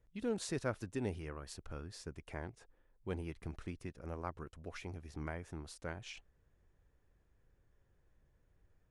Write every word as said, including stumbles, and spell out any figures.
"You don't sit after dinner here, I suppose," said the Count, when he had completed an elaborate washing of his mouth and moustache.